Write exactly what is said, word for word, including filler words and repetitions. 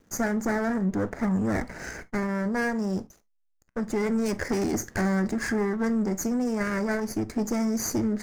像交了很多朋友，嗯、呃，那你我觉得你也可以呃就是问你的经理啊，要一些推荐信